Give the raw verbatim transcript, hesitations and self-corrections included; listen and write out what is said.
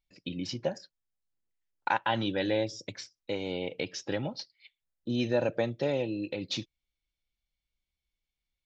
ilícitas a, a niveles ex- eh, extremos y de repente el, el chico